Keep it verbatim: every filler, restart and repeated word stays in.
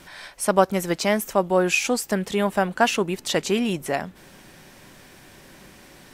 Sobotnie zwycięstwo było już szóstym triumfem Kaszubi w trzeciej lidze.